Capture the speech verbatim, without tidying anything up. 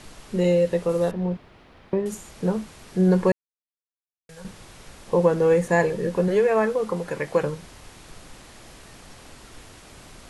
de recordar mucho, pues, ¿no? No puede, o cuando ves algo. Cuando yo veo algo, como que recuerdo.